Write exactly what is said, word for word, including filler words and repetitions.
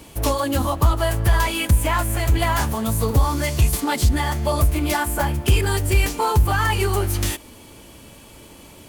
Коло нього повертається земля, воно солоне і смачне, полоски м'яса іноді бувають.